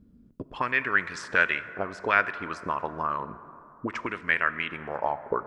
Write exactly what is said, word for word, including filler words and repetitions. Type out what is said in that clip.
Upon entering his study, I was glad that he was not alone, which would have made our meeting more awkward.